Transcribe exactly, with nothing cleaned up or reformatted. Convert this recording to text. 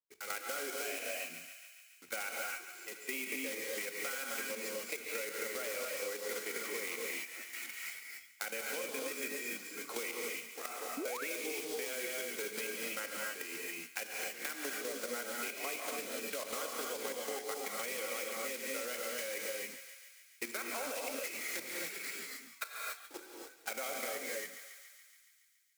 And I know then that it's either going to be abandoned when it's kicked over the rail, or it's going to be the Queen. And it was in this instance the Queen. So he walked me over to meet His Majesty, and the cameras were on the Majesty, I come into the shot, and I've still got my talk back in my ear, and I can hear the director going, is that Ollie? And I'm going,